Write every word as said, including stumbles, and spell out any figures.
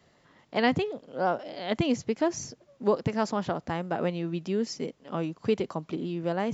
And I think uh, I think it's because work take up so much of our time but when you reduce it or you quit it completely you realise